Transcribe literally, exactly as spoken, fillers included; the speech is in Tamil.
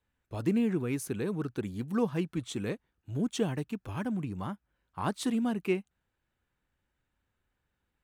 பதினேழு வயசுல ஒருத்தர் இவ்ளோ ஹை பிட்ச்ல மூச்ச அடக்கி பாட முடியுமா? ஆச்சரியமா இருக்கே!